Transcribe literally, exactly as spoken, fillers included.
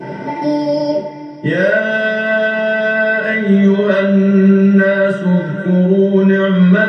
يا أيها الناس اذكروا نعمة